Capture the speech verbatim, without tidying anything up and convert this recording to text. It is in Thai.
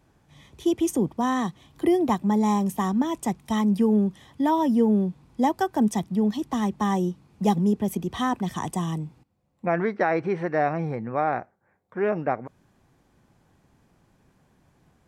ที่พิสูจน์ว่าเครื่องดักแมลงสามารถจัดการยุงล่อยุงแล้วก็กำจัดยุงให้ตายไปอย่างมีประสิทธิภาพนะคะอาจารย์งานวิจัยที่แสดงให้เห็นว่าเครื่องดัก